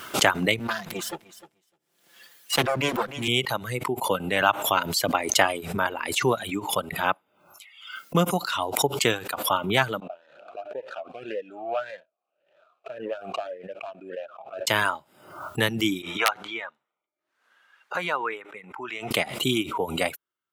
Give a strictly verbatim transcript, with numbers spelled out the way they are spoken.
จำได้มากที่สุดสดุดีบทนี้ทำให้ผู้คนได้รับความสบายใจมาหลายชั่วอายุคนครับเมื่อพวกเขาพบเจอกับความยากลำบากและพวกเขาได้เรียนรู้ว่าการวางใจในการดูแลของพระเจ้านั้นดียอดเยี่ยมพระยาเวห์เป็นผู้เลี้ยงแกะที่ห่วงใย